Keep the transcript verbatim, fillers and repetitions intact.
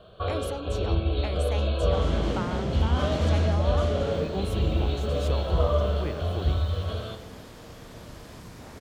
二三九二三九八八，加油！本公司以往之绩效不保证未来获利。